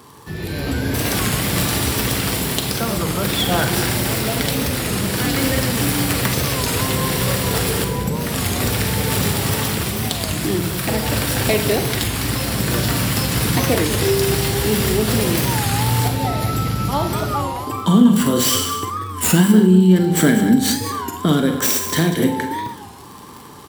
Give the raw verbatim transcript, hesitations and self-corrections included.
head All of us, family and friends, are ecstatic